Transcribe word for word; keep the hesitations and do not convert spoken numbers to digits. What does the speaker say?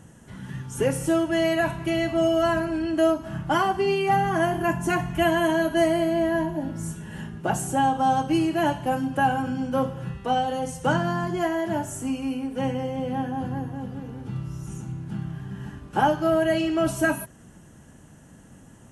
Se souberas que voando había rachas cadeas, pasaba a vida cantando para espallar as ideas. Agora imos a